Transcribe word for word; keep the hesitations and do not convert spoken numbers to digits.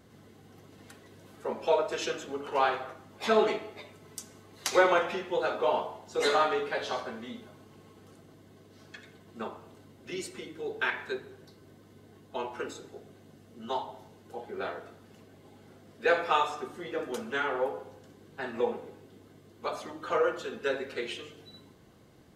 From politicians who would cry, tell me where my people have gone so that I may catch up and lead them. No, these people acted on principle, not popularity. Their paths to freedom were narrow and lonely, but through courage and dedication,